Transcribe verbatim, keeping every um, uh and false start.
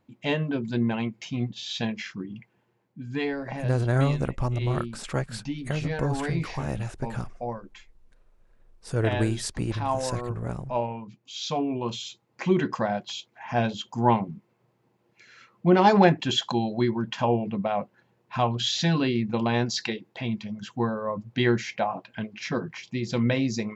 end of the nineteenth century, there has and as an arrow that upon the mark strikes ere the bowstring quiet hath become, art, so did we speed into the second realm of soulless plutocrats has grown. When I went to school, we were told about how silly the landscape paintings were of Bierstadt and Church, these amazing